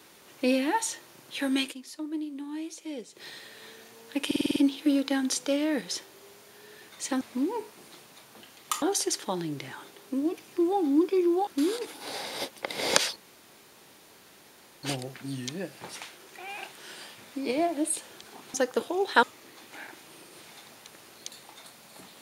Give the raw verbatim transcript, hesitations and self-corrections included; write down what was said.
Yes? You're making so many noises. I can hear you downstairs. Sound. Mm. The house is falling down. What do you want? What do you want? Mm. Oh, yes. Yes. It's like the whole house.